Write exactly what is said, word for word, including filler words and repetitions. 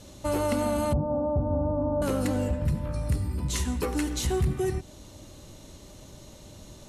छुप छुप